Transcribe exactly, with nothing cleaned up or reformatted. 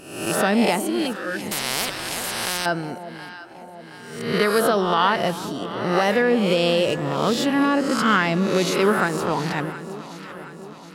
So I'm guessing um, there was a lot of heat. Whether they acknowledged it or not at the time, which they were friends for a long time,